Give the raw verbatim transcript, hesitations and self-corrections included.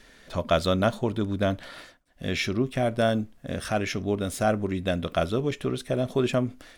تا غذا نخورده بودن شروع کردن، خرشو بردن سر بریدن و غذا باش درست کردن. خودش هم